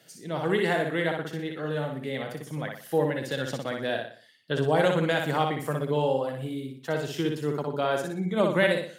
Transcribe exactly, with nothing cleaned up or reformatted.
you know, Harit had a great opportunity early on in the game. I think from like four minutes in or something like that. There's a wide open Matthew Hoppe in front of the goal, and he tries to shoot it through a couple guys. And, you know, granted,